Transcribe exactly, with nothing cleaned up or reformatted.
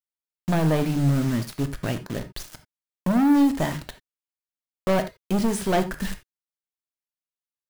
my lady murmurs with white lips. Only that. But it is like the